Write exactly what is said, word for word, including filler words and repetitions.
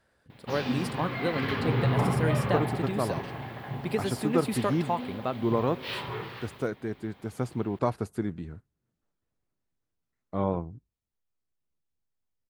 Or at least aren't willing to take the necessary steps to do so. Because as soon as you start talking about دولارات تست... تستثمر وتعرف تستلف بيها. اه